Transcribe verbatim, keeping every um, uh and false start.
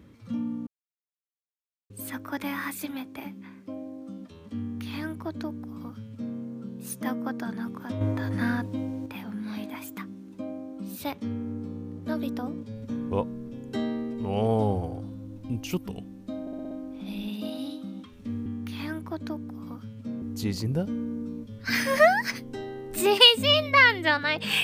そこで初めて喧嘩とかしたことなかったなって思い出した。せ、のびと？あ、ああ、ちょっと。えー、喧嘩とか縮んだ？縮んだんじゃない。